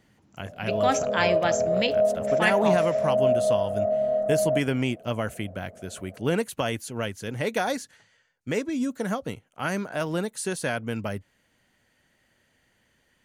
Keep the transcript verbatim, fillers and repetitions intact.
I, I because I was made that stuff. But now we have a problem to solve, and this will be the meat of our feedback this week. Linux Bytes writes in, hey guys, maybe you can help me. I'm a Linux sysadmin by